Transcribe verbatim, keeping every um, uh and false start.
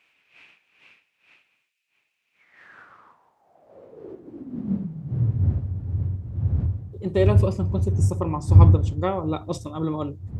انت ايه رايك في اصلا كونسيبت السفر مع الصحاب ده، بتشجعه ولا لا اصلا قبل ما اقول لك؟